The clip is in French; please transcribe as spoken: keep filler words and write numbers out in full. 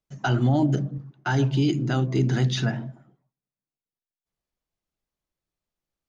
Allemande Heike Daute-Drechsler.